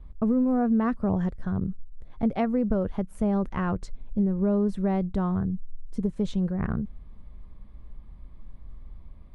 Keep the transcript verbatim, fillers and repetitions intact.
A rumor of mackerel had come, and every boat had sailed out in the rose-red dawn to the fishing ground.